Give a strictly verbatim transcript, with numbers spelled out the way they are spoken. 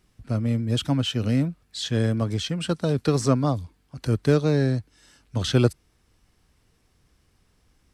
פעמים יש כמה שירים שמרגישים שאתה יותר זמר, אתה יותר uh, מרשה לת...